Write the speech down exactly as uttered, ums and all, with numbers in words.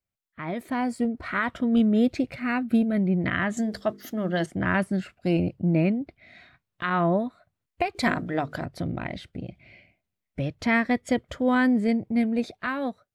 Alpha-Sympathomimetika, wie man die Nasentropfen oder das Nasenspray nennt, auch Beta-Blocker zum Beispiel. Beta-Rezeptoren sind nämlich auch